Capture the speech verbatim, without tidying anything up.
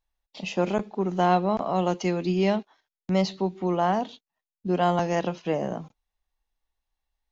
Això recordava a la teoria més popular durant la Guerra Freda.